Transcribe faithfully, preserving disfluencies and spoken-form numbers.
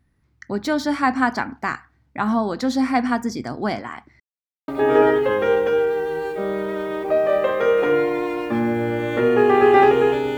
我就是害怕长大，然后我就是害怕自己的未来。